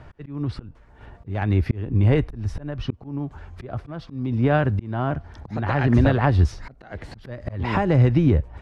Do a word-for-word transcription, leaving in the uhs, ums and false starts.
يونس يعني في نهايه السنه باش نكونوا في اثناش مليار دينار من من العجز حتى اكثر. فالحاله هذه